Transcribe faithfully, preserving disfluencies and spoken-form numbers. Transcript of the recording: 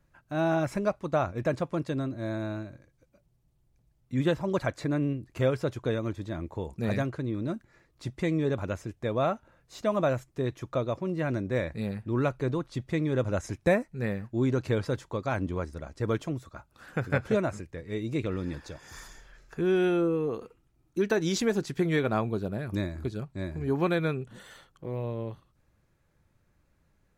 아, 생각보다 일단 첫 번째는 에, 유죄 선고 자체는 계열사 주가 영향을 주지 않고 네. 가장 큰 이유는 집행유예를 받았을 때와 실형을 받았을 때 주가가 혼재하는데 네. 놀랍게도 집행유예를 받았을 때 네. 오히려 계열사 주가가 안 좋아지더라. 재벌 총수가. 그러니까 풀려났을 때. 예, 이게 결론이었죠. 그 일단 이 심에서 집행유예가 나온 거잖아요. 네. 그죠? 네. 그럼 이번에는 어,